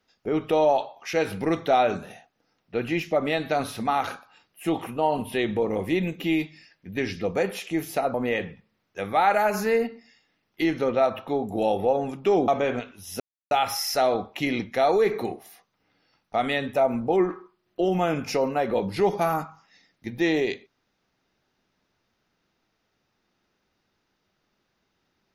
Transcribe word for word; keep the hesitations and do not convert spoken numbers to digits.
Był to chrzest brutalny. Do dziś pamiętam smak cuchnącej borowinki, gdyż do beczki wsadzał mnie dwa razy i w dodatku głową w dół, abym zassał kilka łyków. Pamiętam ból umęczonego brzucha, gdy